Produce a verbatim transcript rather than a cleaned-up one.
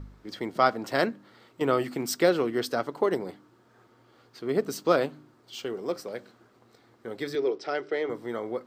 between five and ten, you know, you can schedule your staff accordingly. So we hit display to show you what it looks like. You know, it gives you a little time frame of, you know, what